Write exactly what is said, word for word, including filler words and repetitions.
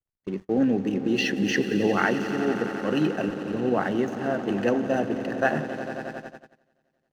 تليفون وبي بيش بيشوف اللي هو عايزه بالطريقة اللي هو عايزها، بالجودة، بالكفاءة.